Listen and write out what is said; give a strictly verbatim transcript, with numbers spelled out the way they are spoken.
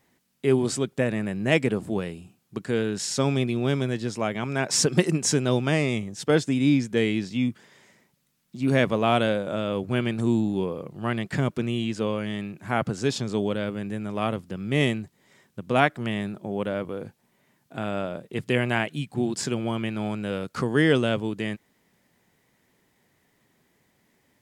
it was looked at in a negative way because so many women are just like, I'm not submitting to no man, especially these days. You you have a lot of uh, women who are running companies or in high positions or whatever, and then a lot of the men, the black men or whatever, uh, if they're not equal to the woman on the career level, then